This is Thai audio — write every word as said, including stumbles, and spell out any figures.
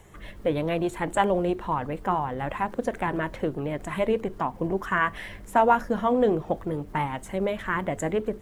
เดี๋ยวยังไงดิฉันจะลงรีพอร์ตไว้ก่อนแล้วถ้าผู้จัดการมาถึงเนี่ยจะให้รีบติดต่อคุณลูกค้าทราบว่าคือห้องหนึ่งหกหนึ่งแปดใช่ไหมคะเดี๋ยวจะรีบติด